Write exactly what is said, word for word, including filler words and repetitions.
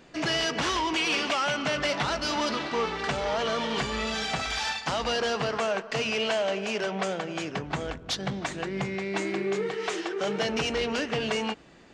பூமியில் வாழ்ந்ததே அது ஒரு பொற்காலம். அவரவர் வாழ்க்கையில் ஆயிரம் ஆயிரம் மாற்றங்கள், அந்த நினைவுகள்